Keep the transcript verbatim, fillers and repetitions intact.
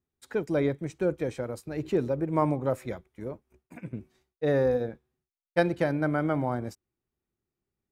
kırk ile yetmiş dört yaş arasında iki yılda bir mamografi yap diyor. e, kendi kendine meme muayenesi